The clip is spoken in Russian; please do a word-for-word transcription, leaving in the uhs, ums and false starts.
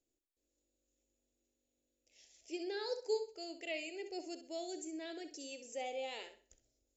финал кубка украины по футболу динамо киев заря